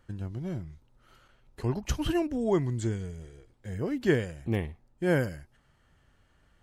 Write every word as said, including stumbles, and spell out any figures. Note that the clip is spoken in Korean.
왜냐면은 결국 청소년 보호의 문제예요, 이게. 네. 예.